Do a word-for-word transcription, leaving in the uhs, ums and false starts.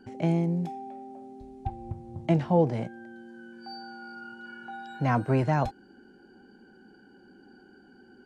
in and hold it. Now breathe out.